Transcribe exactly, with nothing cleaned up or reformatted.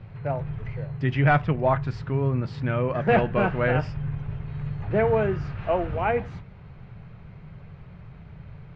felt for sure. Did you have to walk to school in the snow uphill both ways? There was a wide